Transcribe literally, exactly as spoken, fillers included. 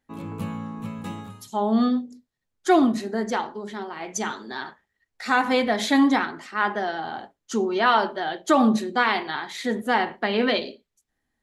从种植的角度上来讲呢，咖啡的生长它的主要的种植带呢是在北纬